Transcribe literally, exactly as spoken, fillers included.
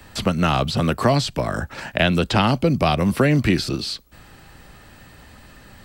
knobs on the crossbar and the top and bottom frame pieces.